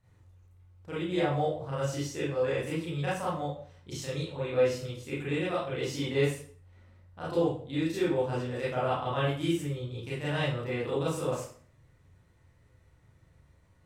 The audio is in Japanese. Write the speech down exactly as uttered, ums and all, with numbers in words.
トリビアもお話ししているので、ぜひ皆さんも一緒にお祝いしに来てくれれば嬉しいです。あと、YouTube を始めてからあまりディズニーに行けてないので、動画数は